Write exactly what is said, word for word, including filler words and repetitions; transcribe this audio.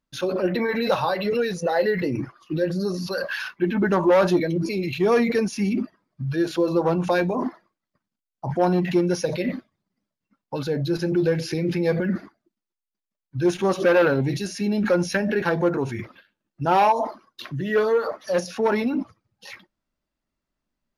So ultimately the heart, you know, is dilating. So that is a little bit of logic. And here you can see this was the one fiber. Upon it came the second. Also adjacent to that, same thing happened. This was parallel, which is seen in concentric hypertrophy. Now we are as for in